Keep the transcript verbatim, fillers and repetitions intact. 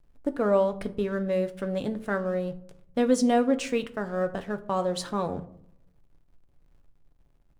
the girl could be removed from the infirmary, there was no retreat for her but her father's home.